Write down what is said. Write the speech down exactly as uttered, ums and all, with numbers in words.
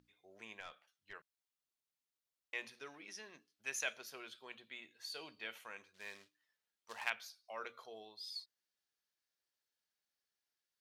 lean up your. And the reason this episode is going to be so different than perhaps articles